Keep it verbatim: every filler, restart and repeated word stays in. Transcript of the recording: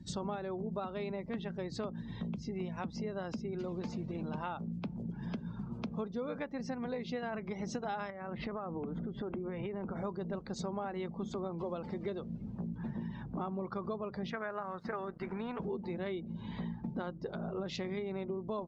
Soomaaliya ugu baaqay inay ka shaqeyso sidii xabsiyadaasi looga sii deyn lahaa. horjooga ka tirsan maleeshiyada argagixisada ah ee Al-Shabaab oo isku soo dhiibay ciidanka xoogga dalka Soomaaliya ku sugan gobolka Gedo. maamulka gobolka Shabeellaha Hoose oo digniin u diray dad la sheegay inay dhulboob